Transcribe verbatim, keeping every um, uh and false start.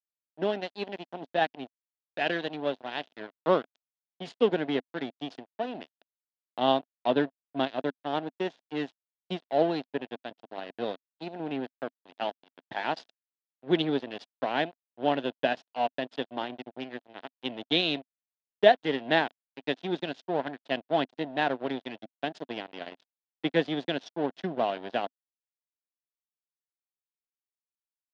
knowing that even if he comes back and he's better than he was last year, first, he's still going to be a pretty decent playmaker. Um, other my other con with this is he's always been a defensive liability, even when he was perfectly healthy in the past. When he was in his prime, one of the best offensive-minded wingers in the, in the game, that didn't matter because he was going to score one hundred ten points. It didn't matter what he was going to do defensively on the ice because he was going to score two while he was out.